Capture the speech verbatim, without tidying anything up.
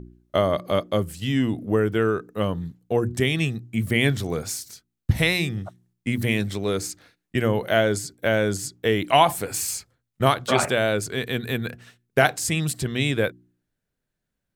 uh, a, a view where they're um, ordaining evangelists, paying evangelists, you know, as as a office, not just right. as and and that seems to me that